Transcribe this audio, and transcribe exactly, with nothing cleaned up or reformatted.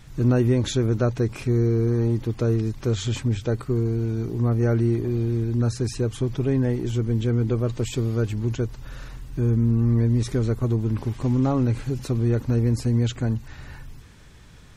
największy wydatek i tutaj też żeśmy się tak umawiali na sesji absolutoryjnej, że będziemy dowartościowywać budżet Miejskiego Zakładu Budynków Komunalnych, co by jak najwięcej mieszkań